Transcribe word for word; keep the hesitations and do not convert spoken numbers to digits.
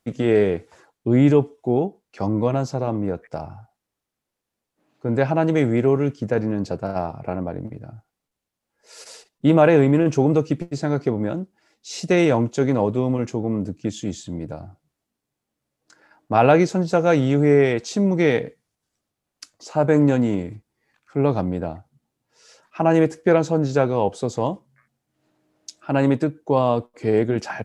이게 의롭고 경건한 사람이었다. 그런데 하나님의 위로를 기다리는 자다라는 말입니다. 이 말의 의미는 조금 더 깊이 생각해 보면 시대의 영적인 어두움을 조금 느낄 수 있습니다. 말라기 선지자가 이후에 침묵의 사백 년이 흘러갑니다. 하나님의 특별한 선지자가 없어서 하나님의 뜻과 계획을 잘